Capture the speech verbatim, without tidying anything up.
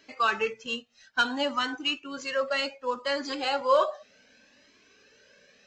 Recorded थी। हमने one three to zero का एक टोटल जो है वो